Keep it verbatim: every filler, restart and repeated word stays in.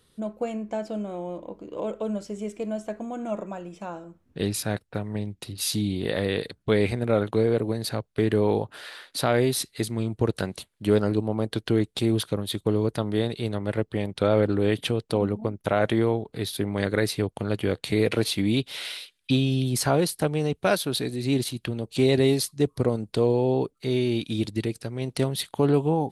no cuentas o no, o, o- o no sé si es que no está como normalizado. Exactamente, sí, eh, puede generar algo de vergüenza, pero, sabes, es muy importante. Yo en algún momento tuve que buscar un psicólogo también y no me arrepiento de haberlo hecho, todo lo Ujú. contrario, estoy muy agradecido con la ayuda que recibí. Y sabes, también hay pasos, es decir, si tú no quieres de pronto eh, ir directamente a un psicólogo,